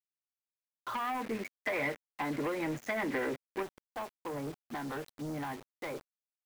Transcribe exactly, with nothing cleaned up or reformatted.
Carl B. Fayette and William Sanders were successfully members in the United States.